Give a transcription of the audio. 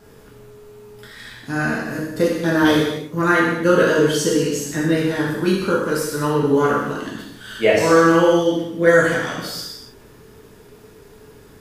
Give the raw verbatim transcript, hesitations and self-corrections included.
Uh, take, and I, when I go to other cities and they have repurposed an old water plant, yes, or an old warehouse,